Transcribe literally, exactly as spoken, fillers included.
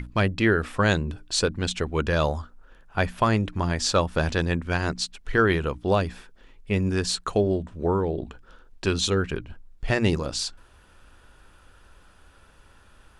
"My dear friend," said Mister Waddell, "I find myself at an advanced period of life in this cold world, deserted, penniless,